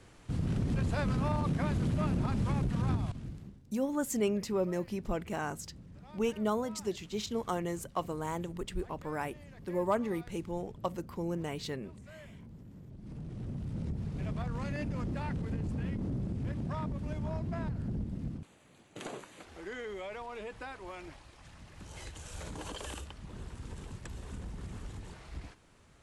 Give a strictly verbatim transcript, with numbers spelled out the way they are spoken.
Just having all kinds of fun hot rodding around. You're listening to a Milky podcast. We acknowledge the traditional owners of the land of which we operate, the Wurundjeri people of the Kulin Nation. And if I run into a dock with this thing, it probably won't matter. I do, I don't want to hit that one.